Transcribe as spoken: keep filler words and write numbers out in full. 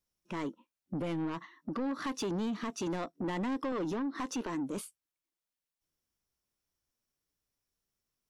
回、電話 ごはちにはちのななごよんはち 番です。